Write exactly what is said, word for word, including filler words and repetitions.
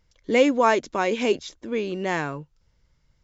Lay white by H three now.